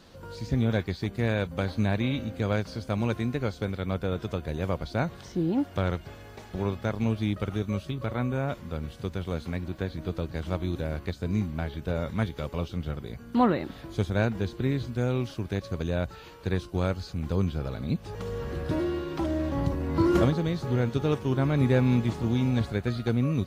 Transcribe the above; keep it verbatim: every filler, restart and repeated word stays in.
Sí senyora, que sé que vas anar-hi i que vas estar molt atenta, que vas prendre nota de tot el que allà va passar. Sí. Per portar-nos i per dir-nos fil per randa, doncs, totes les anècdotes i tot el que es va viure aquesta nit màgica, màgica al Palau Sant Jordi. Molt bé. Això serà després del sorteig que va allà tres quarts d'onze de la nit. A més a més, durant tot el programa anirem distribuint estratègicament